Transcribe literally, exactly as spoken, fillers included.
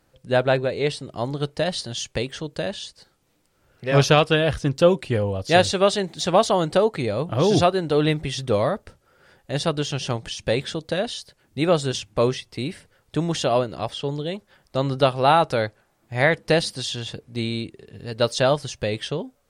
Daar blijkbaar eerst een andere test, een speekseltest. Ja. Maar ze had er echt in Tokio. Had ze. Ja, ze was, in, ze was al in Tokio. Oh. Ze zat in het Olympische dorp. En ze had dus een, zo'n speekseltest. Die was dus positief. Toen moest ze al in afzondering. Dan de dag later hertesten ze die, datzelfde speeksel.